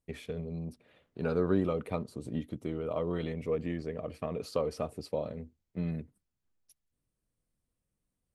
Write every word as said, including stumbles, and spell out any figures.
and, you know, the reload cancels that you could do with it, I really enjoyed using it. I just found it so satisfying. Mm.